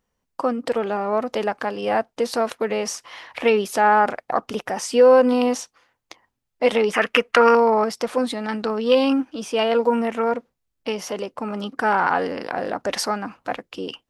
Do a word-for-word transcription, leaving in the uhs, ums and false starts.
Controlador de la calidad de software es revisar aplicaciones, eh, revisar que todo esté funcionando bien y si hay algún error, eh, se le comunica al- a la persona para que